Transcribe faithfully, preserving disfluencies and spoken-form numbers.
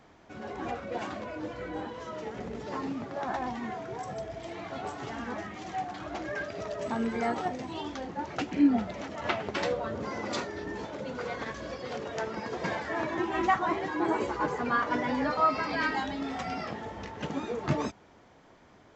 हम लोग sama ka ng loob.